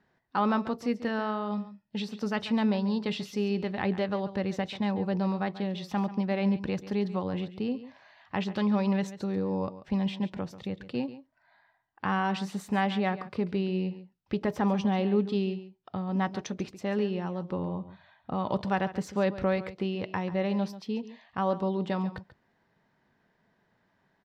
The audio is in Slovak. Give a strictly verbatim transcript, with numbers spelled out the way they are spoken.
Ale mám pocit, že sa to začína meniť a že si aj developeri začínajú uvedomovať, že samotný verejný priestor je dôležitý a že do neho investujú finančné prostriedky a že sa snažia ako keby pýtať sa možno aj ľudí na to, čo by chceli, alebo otvárať tie svoje projekty aj verejnosti alebo ľuďom,